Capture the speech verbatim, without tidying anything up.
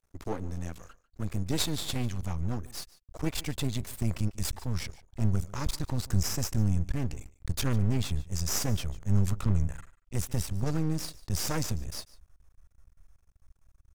important than ever. When conditions change without notice, quick strategic thinking is crucial, and with obstacles consistently impending, determination is essential in overcoming them. It's this willingness, decisiveness,